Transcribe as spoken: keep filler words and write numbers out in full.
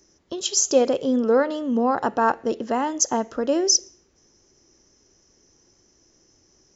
Interested in learning more about the events I produce?